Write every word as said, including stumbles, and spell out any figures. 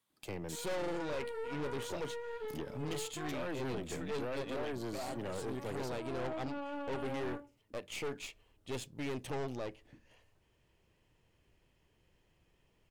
came in. So, like, you know, there's so much yeah. mystery. Jars and, and, and, and, right? Jars is, you know, it's like, like, you know, I'm over here at church just being told, like,